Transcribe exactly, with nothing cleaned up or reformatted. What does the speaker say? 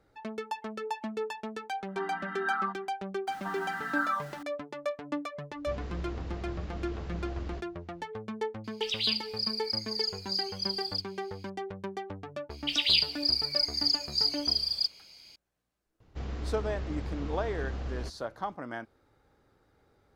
So then you can layer this uh, accompaniment.